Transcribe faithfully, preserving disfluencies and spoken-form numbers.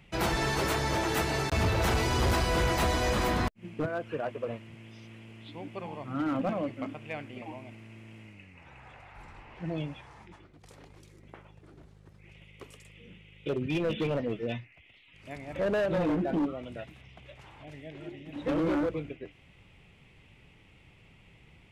Rajapalayam super bro. ஆ அதான் பக்கத்துலயே வந்தீங்க போங்க. சரி வீண் வச்சிங்க நமக்கு. ஏங்க ஏங்க ஏங்க ஏங்க ஏங்க